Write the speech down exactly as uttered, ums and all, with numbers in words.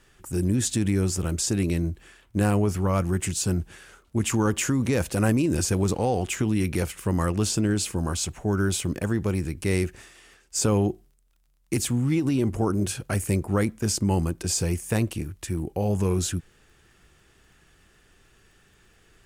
The new studios that I'm sitting in now with Rod Richardson, which were a true gift. And I mean this, it was all truly a gift from our listeners, from our supporters, from everybody that gave. So it's really important, I think, right this moment to say thank you to all those who